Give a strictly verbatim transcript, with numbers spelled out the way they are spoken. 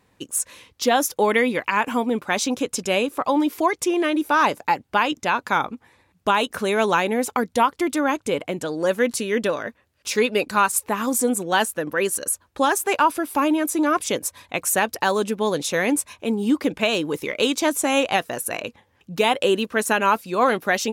Just order your at-home impression kit today for only fourteen ninety-five at Byte dot com. Byte Clear aligners are doctor-directed and delivered to your door. Treatment costs thousands less than braces. Plus, they offer financing options, accept eligible insurance, and you can pay with your H S A F S A. Get eighty percent off your impression